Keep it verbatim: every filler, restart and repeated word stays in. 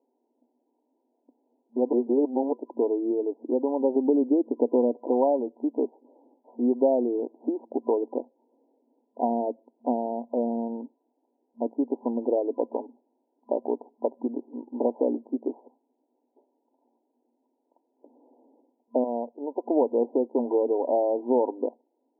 Я друзей много, которые ели. Я думаю, даже были дети, которые открывали читос, съедали фишку только, а, а, а, а читосом играли потом. Так вот, подкидывали, бросали читос. А, ну так вот, я все о чем говорил, о Зорбе.